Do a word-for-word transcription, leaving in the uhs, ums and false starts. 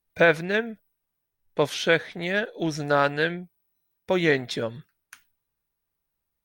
pewnym, powszechnie uznanym pojęciom